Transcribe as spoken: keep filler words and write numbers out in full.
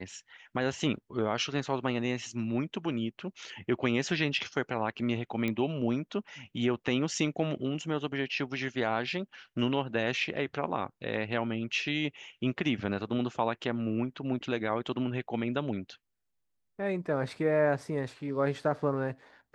Mas, mas, assim, eu acho o Lençol dos Maranhenses muito bonito. Eu conheço gente que foi pra lá que me recomendou muito e eu tenho sim como um dos meus objetivos de viagem no Nordeste é ir pra lá. É realmente incrível, né? Todo mundo fala que é muito, muito legal e todo mundo recomenda muito. É, então, acho que é assim, acho que igual a gente tá falando, né?